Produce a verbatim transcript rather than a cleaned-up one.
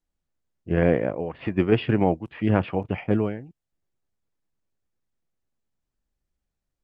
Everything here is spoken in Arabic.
يا هو سيدي بشر موجود فيها شواطئ حلوة يعني؟